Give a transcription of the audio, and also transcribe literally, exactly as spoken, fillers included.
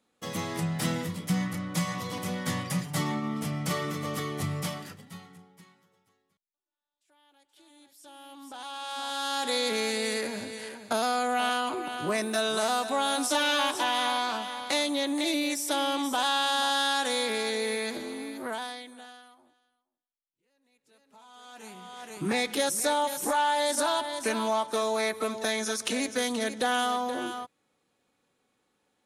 Around when the love runs out and you need somebody right now. You need to party. Make yourself rise up and walk away from things that's keeping you down.